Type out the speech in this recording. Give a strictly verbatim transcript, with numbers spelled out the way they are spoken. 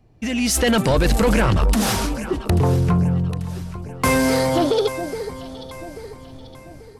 Videli ste napoved programa.